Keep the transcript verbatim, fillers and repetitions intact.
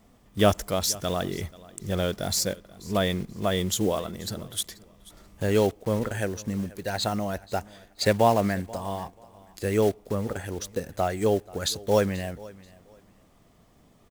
jatkaa sitä lajia ja löytää se lajin, lajin suola niin sanotusti. Ja joukkueurheilussa niin mun pitää sanoa, että se valmentaa joukkueurheilusta tai joukkueessa toimineen